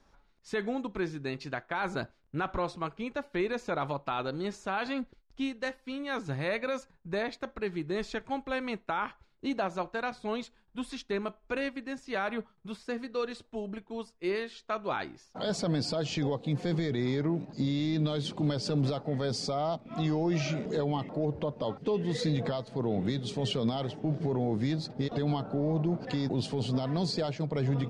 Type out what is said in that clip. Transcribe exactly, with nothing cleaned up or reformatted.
Segundo o presidente da casa, na próxima quinta-feira será votada a mensagem que define as regras desta previdência complementar e das alterações do sistema previdenciário dos servidores públicos estaduais. Essa mensagem chegou aqui em fevereiro e nós começamos a conversar e hoje é um acordo total. Todos os sindicatos foram ouvidos, os funcionários públicos foram ouvidos e tem um acordo que os funcionários não se acham prejudicados